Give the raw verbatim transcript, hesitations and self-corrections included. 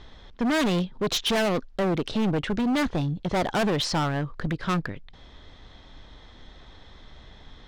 The money which Gerald owed at Cambridge would be nothing if that other sorrow could be conquered.